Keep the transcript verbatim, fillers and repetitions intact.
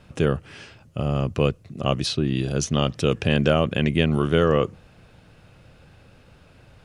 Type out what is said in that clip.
there, uh, but obviously has not uh, panned out. And again, Rivera